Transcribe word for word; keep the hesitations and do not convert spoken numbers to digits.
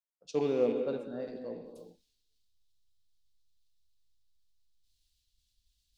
شغل مختلف نهائي طبعا.